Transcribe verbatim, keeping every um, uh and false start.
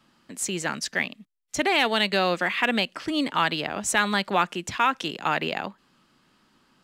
it sees on screen. Today I want to go over how to make clean audio sound like walkie-talkie audio.